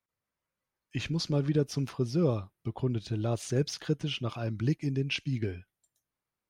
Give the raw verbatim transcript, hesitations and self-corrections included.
Ich muss mal wieder zum Frisör, bekundete Lars selbstkritisch nach einem Blick in den Spiegel.